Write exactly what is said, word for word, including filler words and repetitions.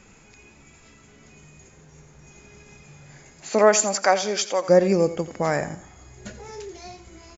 срочно скажи что горилла тупая